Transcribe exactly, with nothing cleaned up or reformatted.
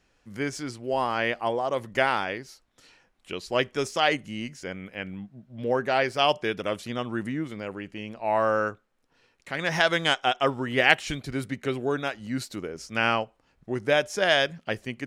This is why a lot of guys, just like the side geeks and, and more guys out there that I've seen on reviews and everything, are kind of having a, a reaction to this because we're not used to this. Now, with that said, I think